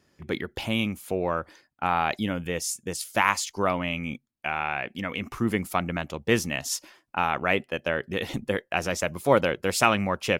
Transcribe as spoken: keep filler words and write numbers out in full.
but you're paying for, uh, you know, this this fast growing, uh, you know, improving fundamental business, uh, right? That they're they're as I said before, they're they're selling more chips.